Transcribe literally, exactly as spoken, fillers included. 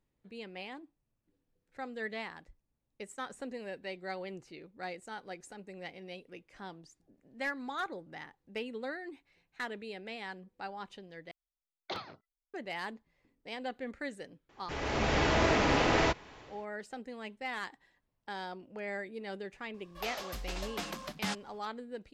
be a man from their dad. It's not something that they grow into, right? It's not like something that innately comes. They're modeled that. They learn how to be a man by watching their dad. A dad, they end up in prison often, or something like that, um, where, you know, they're trying to get what they need. And a lot of the